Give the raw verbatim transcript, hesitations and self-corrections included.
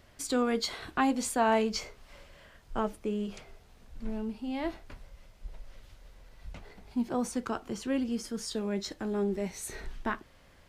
Storage either side of the room here. You've also got this really useful storage along this back.